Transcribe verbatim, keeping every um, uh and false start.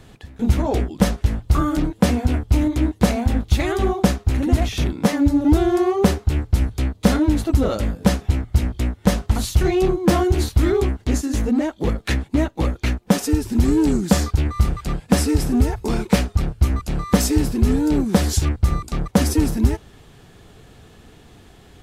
controlled. On air, in air, channel connection, and the moon turns to blood. A stream runs through. This is the network, network. This is the news. This is the network. This is the news. This is the network.